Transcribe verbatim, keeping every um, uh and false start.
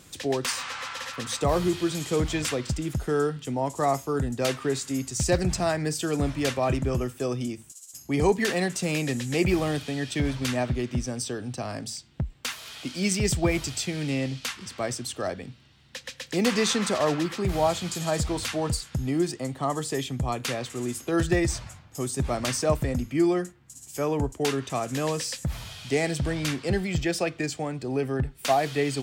sports, from star hoopers and coaches like Steve Kerr, Jamal Crawford, and Doug Christie to seven-time Mister Olympia bodybuilder Phil Heath. We hope you're entertained and maybe learn a thing or two as we navigate these uncertain times. The easiest way to tune in is by subscribing. In addition to our weekly Washington High School sports news and conversation podcast released Thursdays, hosted by myself, Andy Bueller, fellow reporter Todd Millis, Dan is bringing you interviews just like this one, delivered five days a week.